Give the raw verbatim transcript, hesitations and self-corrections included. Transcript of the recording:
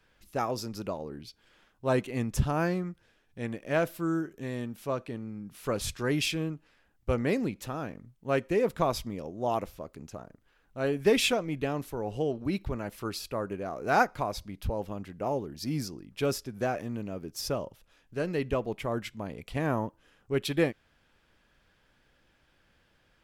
thousands of dollars. Like in time and effort and fucking frustration, but mainly time. Like they have cost me a lot of fucking time. Like, they shut me down for a whole week when I first started out. That cost me twelve hundred dollars easily, just that in and of itself. Then they double charged my account, which it didn't.